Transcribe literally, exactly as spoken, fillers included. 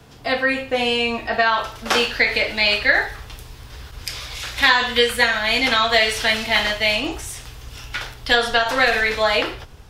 everything about the Cricut Maker, how to design and all those fun kind of things. Tells about the rotary blade.